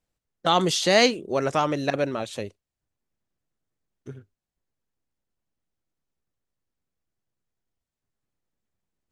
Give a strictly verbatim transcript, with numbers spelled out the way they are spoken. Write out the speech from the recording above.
طعم الشاي ولا طعم اللبن مع الشاي؟